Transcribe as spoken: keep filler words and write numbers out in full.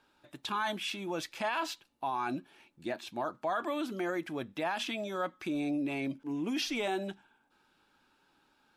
At the time she was cast on Get Smart, Barbara was married to a dashing European named Lucien